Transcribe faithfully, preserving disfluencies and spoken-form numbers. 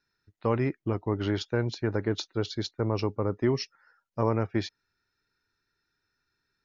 contradictori la coexistència d'aquests tres sistemes operatius a benefici